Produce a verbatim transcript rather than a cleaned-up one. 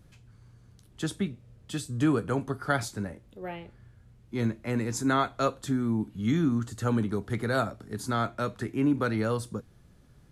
just be, just do it. Don't procrastinate. Right. And, and it's not up to you to tell me to go pick it up. It's not up to anybody else but